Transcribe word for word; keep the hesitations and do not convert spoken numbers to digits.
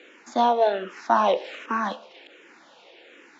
seven five five